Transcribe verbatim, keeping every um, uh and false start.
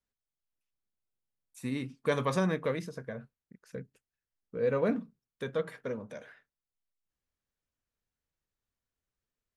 Sí, cuando pasaban el Coavisa sacar. Exacto. Pero bueno, te toca preguntar.